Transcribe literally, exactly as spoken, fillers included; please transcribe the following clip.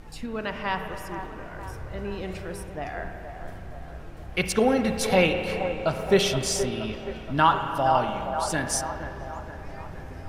Two and a half receiving yards. Any interest there? It's going to take efficiency, not volume, since